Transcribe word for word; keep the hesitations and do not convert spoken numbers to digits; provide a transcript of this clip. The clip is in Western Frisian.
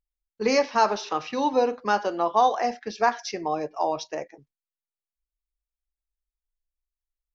Leafhawwers fan fjoerwurk moatte nochal efkes wachtsje mei it ôfstekken.